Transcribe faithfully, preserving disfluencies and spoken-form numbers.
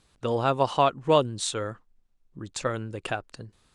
"They'll have a hot run, sir," returned the captain.